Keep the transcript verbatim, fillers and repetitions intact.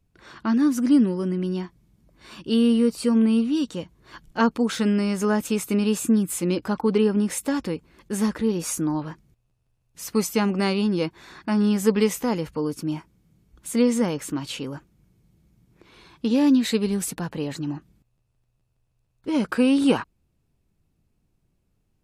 Она взглянула на меня, и ее темные веки, опушенные золотистыми ресницами, как у древних статуй, закрылись снова. Спустя мгновенье они заблистали в полутьме. Слеза их смочила. Я не шевелился по-прежнему. «Эка и я!»